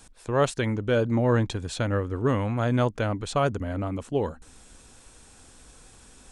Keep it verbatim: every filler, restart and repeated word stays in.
Thrusting the bed more into the center of the room, I knelt down beside the man on the floor.